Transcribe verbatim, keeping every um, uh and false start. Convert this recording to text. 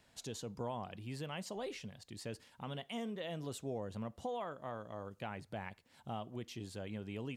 justice abroad. He's an isolationist who says, I'm going to end endless wars. I'm going to pull our, our, our guys back, uh, which is, uh, you know, the elite